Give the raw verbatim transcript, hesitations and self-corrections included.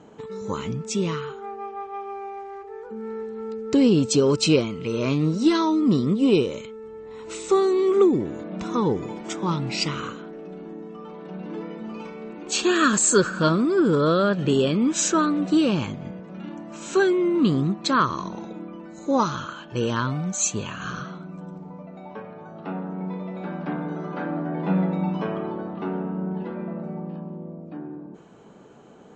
还家。对酒卷帘邀明月，风露透窗纱。恰似横额连双燕，分明照画梁霞。